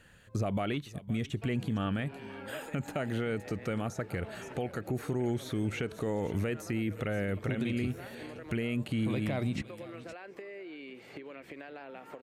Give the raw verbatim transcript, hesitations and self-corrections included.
zabaliť. My ešte plienky máme, takže toto je masaker. Polka kufru sú všetko veci pre, pre mily, plienky. Lekárničky.